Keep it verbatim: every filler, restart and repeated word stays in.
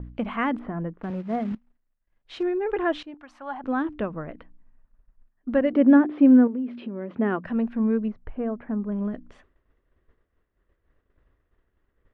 It had sounded funny then. She remembered how she and Priscilla had laughed over it. But it did not seem the least humorous now, coming from Ruby's pale, trembling lips.